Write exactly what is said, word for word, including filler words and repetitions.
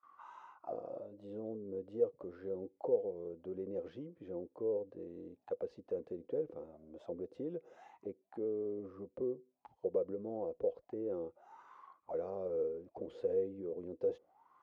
Heu, disons de me dire que j'ai encore, heu, de l'énergie, j'ai encore des capacités intellectuelles, enfin, me semble-t-il et que je peux probablement apporter un voilà, heu, conseil, orientation.